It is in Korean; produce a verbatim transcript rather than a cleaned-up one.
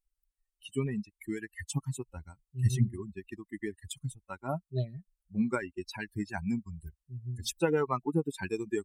기존에 이제 교회를 개척하셨다가 음. 개신교 이제 기독교 교회를 개척하셨다가 네. 뭔가 이게 잘 되지 않는 분들, 음. 그러니까 십자가에만 꽂아도 잘 되던 데가